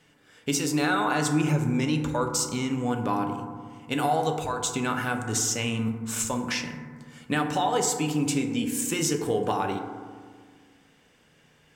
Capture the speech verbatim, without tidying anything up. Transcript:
He says, now as we have many parts in one body, and all the parts do not have the same function. Now, Paul is speaking to the physical body.